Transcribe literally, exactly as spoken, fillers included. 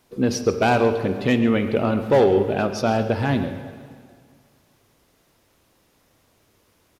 witnessed the battle continuing to unfold outside the hangar.